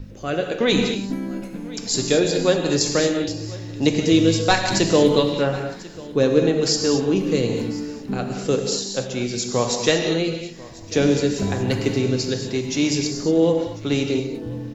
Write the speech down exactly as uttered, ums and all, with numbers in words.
Pilate agreed. So Joseph went with his friend Nicodemus back to Golgotha, where women were still weeping at the foot of Jesus' cross. Gently, Joseph and Nicodemus lifted Jesus' poor, bleeding